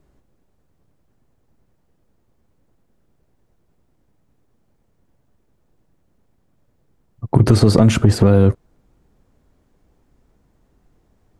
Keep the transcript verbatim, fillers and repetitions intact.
Gut, dass du das ansprichst, weil